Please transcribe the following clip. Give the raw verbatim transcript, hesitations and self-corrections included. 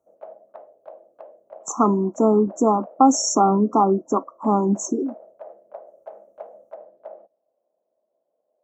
沉醉着不想繼續向前